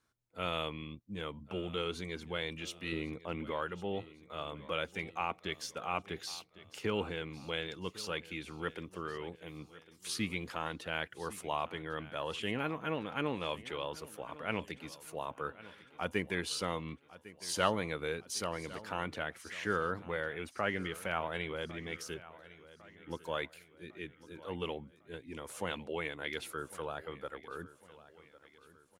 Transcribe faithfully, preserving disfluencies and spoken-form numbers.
um, you know, bulldozing his way and just being unguardable. Um, but I think optics, the optics kill him when it looks like he's ripping through and seeking contact or flopping or embellishing. And I don't, I don't, I don't know if Joel's a flopper. I don't think he's a flopper. I think there's some selling of it, selling of the contact for sure, where it was probably going to be a foul anyway, but he makes it look like it, it, it a little, uh, you know, flamboyant, I guess, for, for lack of a better word.